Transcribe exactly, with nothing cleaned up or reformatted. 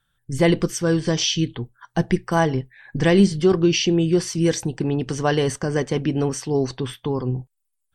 Взяли под свою защиту, опекали, дрались с дергающими ее сверстниками, не позволяя сказать обидного слова в ту сторону.